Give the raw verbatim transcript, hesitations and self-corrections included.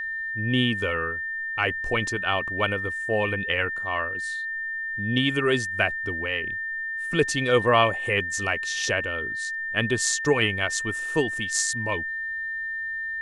Neither, I pointed out one of the fallen air cars. Neither is that the way, flitting over our heads like shadows and destroying us with filthy smoke.